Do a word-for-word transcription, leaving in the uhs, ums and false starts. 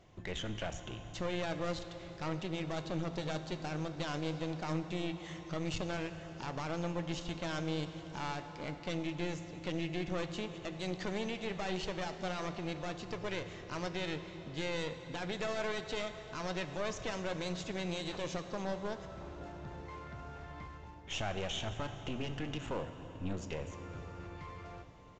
Education trustee. ছয়ই August county নির্বাচন হতে যাচ্ছে, তার মধ্যে আমি একজন কাউন্টি কমিশনার বারো নম্বর ডিস্ট্রিক্টে আমি ক্যান্ডিডেট ক্যান্ডিডেট হয়েছি। একজন কমিউনিটির ভাই হিসেবে আপনারা আমাকে নির্বাচিত করে আমাদের যে দাবি দেওয়া রয়েছে, আমাদের ভয়েসকে আমরা মেইন স্ট্রিমে নিয়ে যেতে সক্ষম হব। শাহরিয়ার শাফাত, TVN twenty four news desk.